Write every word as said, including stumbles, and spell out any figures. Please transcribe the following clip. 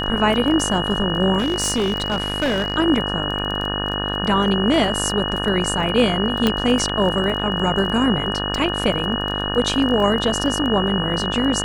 provided himself with a warm suit of fur underclothing. Donning this with the furry side in, he placed over it a rubber garment, tight-fitting, which he wore just as a woman wears a jersey.